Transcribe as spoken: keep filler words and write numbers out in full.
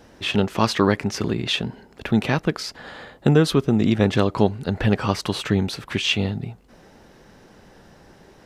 and foster reconciliation between Catholics and those within the evangelical and Pentecostal streams of Christianity.